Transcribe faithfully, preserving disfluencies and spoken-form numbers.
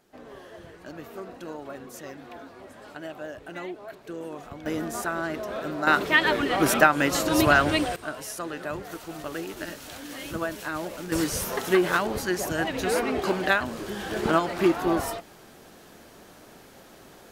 And my front door went in, and I have a, an oak door on the inside, and that was damaged as well. That was solid oak, I couldn't believe it. And I went out, and there was three houses that had just come down, and all people's